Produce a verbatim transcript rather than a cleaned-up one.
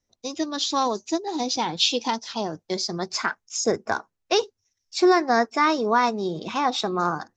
你这么说，我真的很想去看看有有什么场次的。诶，除了哪吒以外，你还有什么